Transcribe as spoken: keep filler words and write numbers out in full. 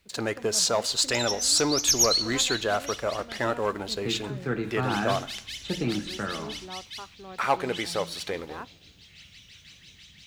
to make this self-sustainable, similar to what Research Africa, our parent organization, did in Ghana. Chipping sparrow. How can it be self-sustainable?